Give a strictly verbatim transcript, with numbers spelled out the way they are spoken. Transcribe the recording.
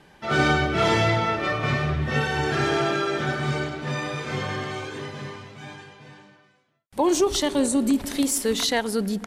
Bonjour chères auditrices, chers auditeurs.